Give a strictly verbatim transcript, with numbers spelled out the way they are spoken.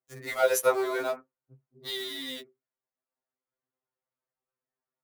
Igual está muy buena. Y